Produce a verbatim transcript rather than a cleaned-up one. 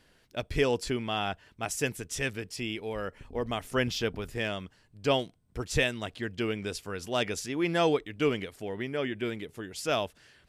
appeal to my my sensitivity or or my friendship with him. Don't pretend like you're doing this for his legacy. We know what you're doing it for. We know you're doing it for yourself.